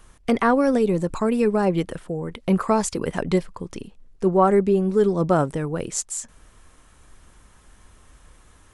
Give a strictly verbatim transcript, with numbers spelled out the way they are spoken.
An hour later, the party arrived at the ford and crossed it without difficulty, the water being little above their waists.